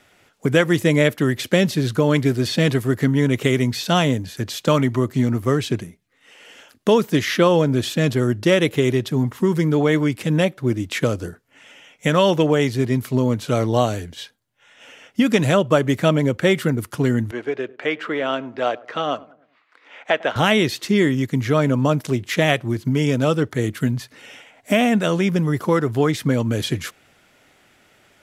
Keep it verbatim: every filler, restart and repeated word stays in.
with everything after expenses going to the Center for Communicating Science at Stony Brook University. Both the show and the center are dedicated to improving the way we connect with each other in all the ways that influence our lives. You can help by becoming a patron of Clear and Vivid at patreon dot com. At the highest tier, you can join a monthly chat with me and other patrons, and I'll even record a voicemail message.